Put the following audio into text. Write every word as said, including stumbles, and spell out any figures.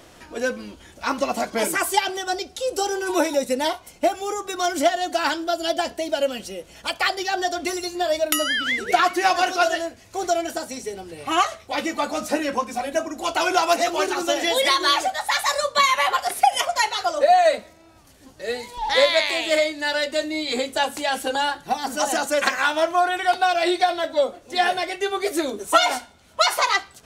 ওই যে আমতলা থাকবেন চাচি আপনি মানে কি ধরনের মহিলা হইছে না হে মুরব্বী মানুষ আরে গান বাজনা ডাকতেই পারে মানুষে আর তার দিকে আপনি তো ডেলিগেশন না করেন না চাচি আবার কোন ধরনের চাচি হইছেন আপনি হ্যাঁ কয় কি কয় কোন ছেড়ে বলতে স্যার এটা পুরো কথা হইলো আমার হে মহিলা আছে ওইটা আমার সাথে চাচা রূপ ভাই আমার তো ছেড়ে কোথায় পাগল এই এই এই ব্যক্তি যে এই নারাইদানি এই চাচি আছে না হ্যাঁ আছে আছে আমার বউরের গান নারাই গান নাকো টিয়া নাকে দিব কিছু ও সারা